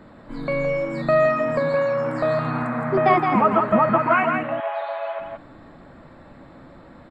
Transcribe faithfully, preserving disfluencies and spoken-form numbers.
Mother, mother,